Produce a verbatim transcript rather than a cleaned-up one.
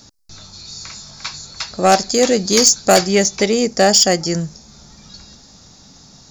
квартира десять подъезд три этаж один